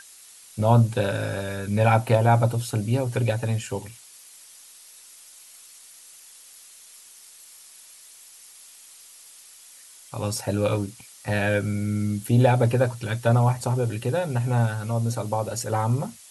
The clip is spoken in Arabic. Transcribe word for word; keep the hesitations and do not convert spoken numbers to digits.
نقعد آه، نلعب كده لعبة تفصل بيها وترجع تاني الشغل. خلاص، حلو قوي. آم، في لعبة كده كنت لعبتها أنا وواحد صاحبي قبل كده، إن إحنا هنقعد نسأل بعض أسئلة عامة.